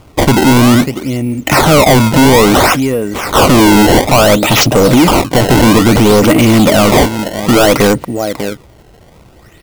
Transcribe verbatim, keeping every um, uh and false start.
interested in how ideas, ideas change our possibilities, both as individuals and as wider, wider